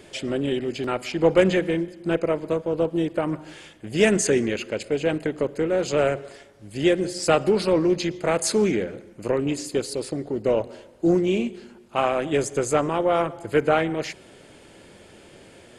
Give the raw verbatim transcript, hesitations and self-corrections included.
mniej ludzi na wsi, bo będzie najprawdopodobniej tam więcej mieszkać. Powiedziałem tylko tyle, że za dużo ludzi pracuje w rolnictwie w stosunku do Unii, a jest za mała wydajność.